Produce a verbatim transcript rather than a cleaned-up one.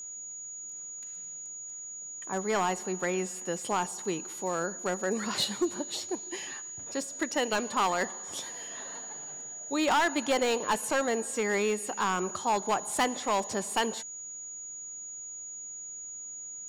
I realize we raised this last week for Reverend Rajambush. Just pretend I'm taller. We are beginning a sermon series um, called What's Central to Central.